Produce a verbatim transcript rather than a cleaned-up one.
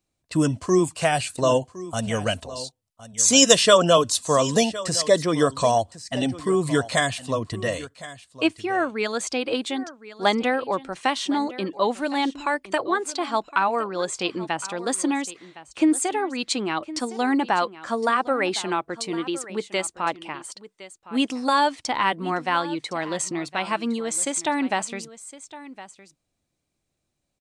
to improve cash flow on your rentals. See the show notes for a link to schedule your call and improve your cash flow today. If you're a real estate agent, lender, or professional in Overland Park that wants to help our real estate investor listeners, consider reaching out to learn about collaboration opportunities with this podcast. We'd love to add more value to our listeners by having you assist our investors